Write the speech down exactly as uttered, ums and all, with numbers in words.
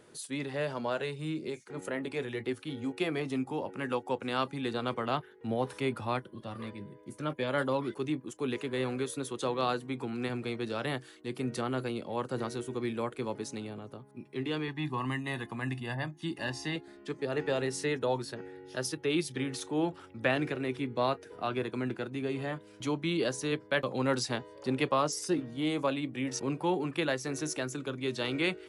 तस्वीर है हमारे ही एक फ्रेंड के रिलेटिव की यूके में, जिनको अपने डॉग को अपने आप ही ले जाना पड़ा मौत के घाट उतारने के लिए। इतना प्यारा डॉग, खुद ही उसको लेके गए होंगे, उसने सोचा होगा आज भी घूमने हम कहीं पे जा रहे हैं, लेकिन जाना कहीं और था जहाँ से उसको कभी लौट के वापस नहीं आना था। इंडिया में भी गवर्नमेंट ने रिकमेंड किया है कि ऐसे जो प्यारे प्यारे से डॉग्स हैं, ऐसे तेईस ब्रीड्स को बैन करने की बात आगे रिकमेंड कर दी गई है। जो भी ऐसे पेट ओनर्स हैं जिनके पास ये वाली ब्रीड्स, उनको उनके लाइसेंसेस कैंसिल कर दिए जाएंगे।